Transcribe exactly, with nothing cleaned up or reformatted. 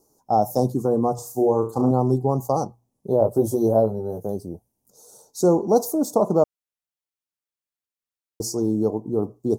Uh, thank you very much for coming on League One Fun. Yeah, I appreciate you having me, man. Thank you. So let's first talk about, obviously, you'll, you'll be